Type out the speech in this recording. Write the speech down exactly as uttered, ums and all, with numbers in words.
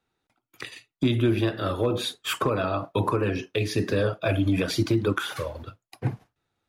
Il devient un Rhodes Scholar au collège Exeter à l'université d'Oxford.